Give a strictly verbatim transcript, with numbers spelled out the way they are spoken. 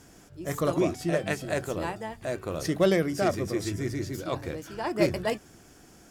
Eccola qui, sì, eh, eccola, eccola. Eccola. Sì, quella è in ritardo. Sì, sì, sì, sì, sì, sì, ok. Lei